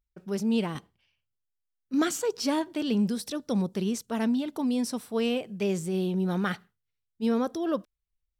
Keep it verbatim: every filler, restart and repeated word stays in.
Pues mira, más allá de la industria automotriz, para mí el comienzo fue desde mi mamá. Mi mamá tuvo la